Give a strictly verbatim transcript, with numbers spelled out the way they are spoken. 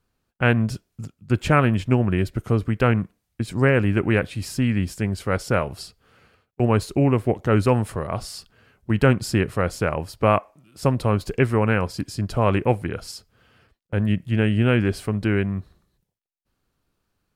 And th- the challenge normally is because we don't, it's rarely that we actually see these things for ourselves. Almost all of what goes on for us, we don't see it for ourselves, but sometimes to everyone else it's entirely obvious. And you you know you know this from doing